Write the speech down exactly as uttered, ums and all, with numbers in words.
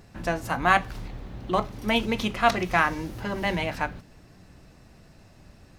จะสามารถลดไม่ไม่คิดค่าบริการเพิ่มได้ไหมครับ